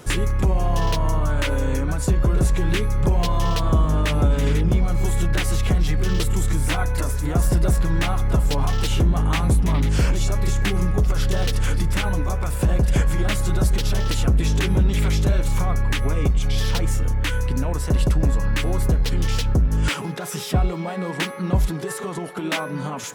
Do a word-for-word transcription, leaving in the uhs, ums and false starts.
Siegboy, mein Zirkel ist geleakt, boy. Niemand wusste, dass ich Kenji bin, bis du's gesagt hast. Wie hast du das gemacht? Davor hab ich immer Angst, Mann. Ich hab die Spuren gut versteckt, die Tarnung war perfekt. Wie hast du das gecheckt? Ich hab die Stimme nicht verstellt. Fuck, wait, scheiße. Genau das hätte ich tun sollen. Wo ist der Pinch? Und dass ich alle meine Runden auf dem Discord hochgeladen hab.